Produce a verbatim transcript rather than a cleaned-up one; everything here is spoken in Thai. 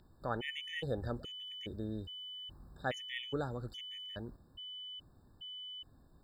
ก่อนนี้เห็นทำตัวดีใครรู้ล่ะว่าคือนั้น